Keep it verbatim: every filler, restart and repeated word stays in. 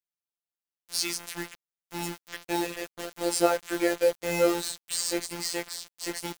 Season three. Was I forget that it was sixty-six, sixty